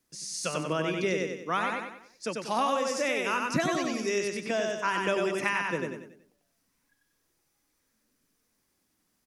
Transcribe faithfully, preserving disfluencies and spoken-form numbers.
Somebody did, right? So Paul is saying, I'm telling you this because I know it's happening.